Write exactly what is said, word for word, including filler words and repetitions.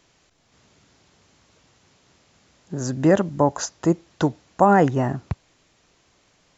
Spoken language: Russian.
sberbox ты тупая